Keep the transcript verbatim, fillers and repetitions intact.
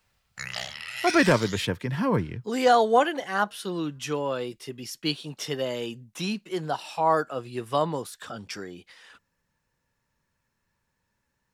Rabbi David Bashevkin, how are you? Liel, what an absolute joy to be speaking today, deep in the heart of Yevamos country,